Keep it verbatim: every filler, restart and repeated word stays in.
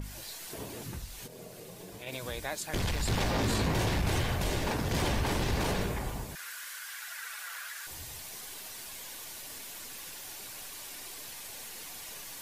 Anyway, that's how this goes.